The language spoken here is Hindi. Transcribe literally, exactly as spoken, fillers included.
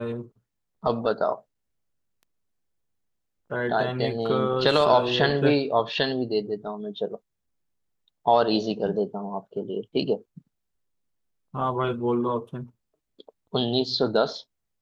अब बताओ। टाइटैनिक। टाइटैनिक, चलो ऑप्शन शायद। भी ऑप्शन भी दे देता हूँ मैं, चलो और इजी कर देता हूँ आपके लिए, ठीक है। हाँ भाई बोल दो ऑप्शन। उन्नीस सौ दस,